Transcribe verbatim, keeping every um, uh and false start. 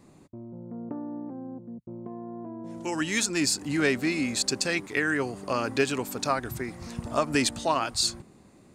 Well, we're using these U A Vs to take aerial uh, digital photography of these plots